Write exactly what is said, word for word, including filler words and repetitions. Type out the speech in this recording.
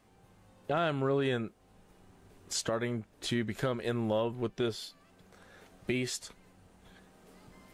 I'm really in starting to become in love with this beast.